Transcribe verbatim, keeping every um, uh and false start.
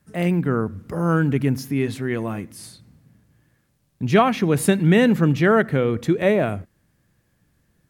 anger burned against the Israelites. And Joshua sent men from Jericho to Ai.